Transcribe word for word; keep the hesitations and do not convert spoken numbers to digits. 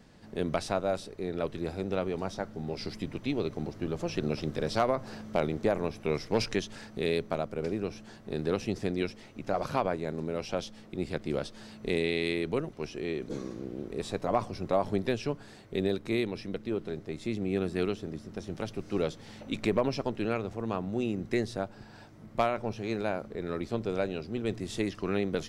basadas en la utilización de la biomasa como sustitutivo de combustible fósil. Nos interesaba para limpiar nuestros bosques, eh, para prevenirlos eh, de los incendios, y trabajaba ya en numerosas iniciativas. Eh, bueno, pues eh, ese trabajo es un trabajo intenso en el que hemos invertido treinta y seis millones de euros en distintas infraestructuras y que vamos a continuar de forma muy intensa para conseguir la, en el horizonte del año dos mil veintiséis con una inversión